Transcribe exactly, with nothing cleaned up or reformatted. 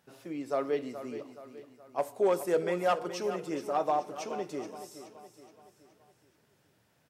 Three is already there. Of course, there are many opportunities, other opportunities.